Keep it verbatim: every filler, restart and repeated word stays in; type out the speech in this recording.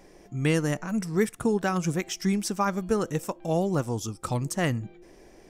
Melee and Rift cooldowns with extreme survivability for all levels of content.